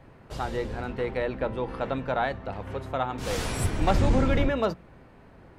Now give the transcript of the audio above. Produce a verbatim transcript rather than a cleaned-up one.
असांजे घरनि ते कयल कब्ज़ो ख़त्म कराए तहफ़्फ़ुज़ फ़राहम कयो। मसू घुरगड़ी में मस